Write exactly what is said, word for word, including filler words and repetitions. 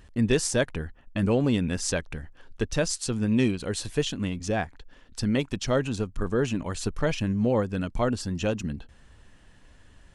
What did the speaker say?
In this sector, and only in this sector, the tests of the news are sufficiently exact to make the charges of perversion or suppression more than a partisan judgment.